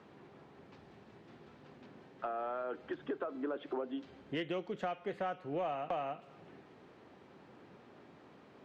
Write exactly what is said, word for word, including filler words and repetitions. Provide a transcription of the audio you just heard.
आ, किसके साथ गिला शिकवा जी? ये जो कुछ आपके साथ हुआ